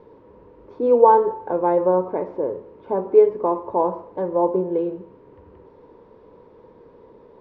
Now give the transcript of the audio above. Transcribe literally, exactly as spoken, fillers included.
T one Arrival Crescent Champions Golf Course and Robin Lane